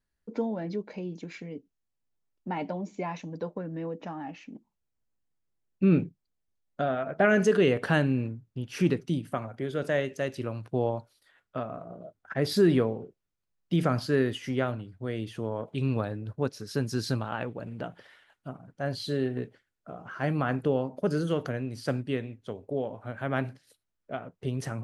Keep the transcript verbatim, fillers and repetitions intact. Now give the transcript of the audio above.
中文就可以就是买东西啊什么都会没有障碍是吗？嗯，呃，当然这个也看你去的地方了。比如说在在吉隆坡，呃，还是有地方是需要你会说英文或者甚至是马来文的，呃，但是呃还蛮多，或者是说可能你身边走过还还蛮呃平常